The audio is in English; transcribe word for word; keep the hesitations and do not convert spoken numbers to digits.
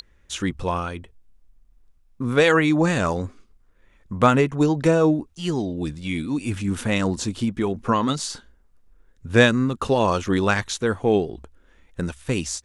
replied. Very well, but it will go ill with you if you fail to keep your promise. Then the claws relaxed their hold, and the face